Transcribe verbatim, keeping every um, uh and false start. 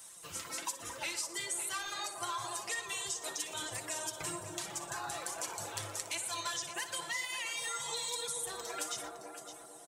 Este samba que mistura de maracatu, esse samba de preto veio, samba